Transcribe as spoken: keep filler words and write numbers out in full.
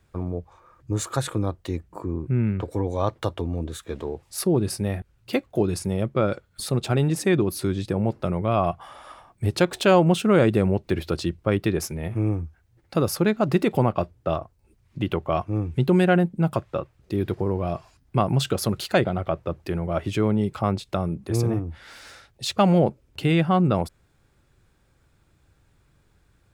あのもう難しくなっていくうん、ところがあったと思うんですけど。そうですね。結構ですね、やっぱりそのチャレンジ制度を通じて思ったのが、めちゃくちゃ面白いアイデアを持ってる人たちいっぱいいてですね、うん、ただそれが出てこなかったりとか、うん、認められなかったっていうところが、まあ、もしくはその機会がなかったっていうのが非常に感じたんですよね、うん、しかも経営判断を